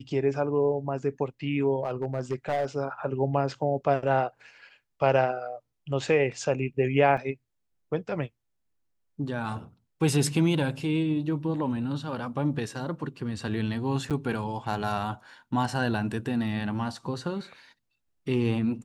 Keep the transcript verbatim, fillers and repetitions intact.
Si quieres algo más deportivo, algo más de casa, algo más como para, para, no sé, salir de viaje. Cuéntame. Ya, pues es que mira que yo por lo menos ahora para empezar, porque me salió el negocio, pero ojalá más adelante tener más cosas. eh,